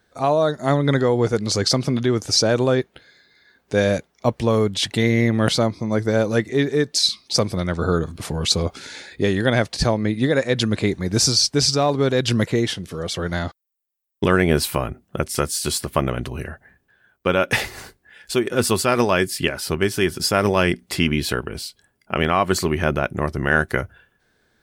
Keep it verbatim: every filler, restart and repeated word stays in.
I'll, I'm going to go with it, and it's like something to do with the satellite that uploads game or something like that. Like it, it's something I never heard of before. So yeah, you're going to have to tell me, you're going to edumacate me. This is, this is all about edumacation for us right now. Learning is fun. That's, that's just the fundamental here. But, uh, so, uh, so satellites, yes. Yeah, so basically it's a satellite T V service. I mean, obviously we had that in North America.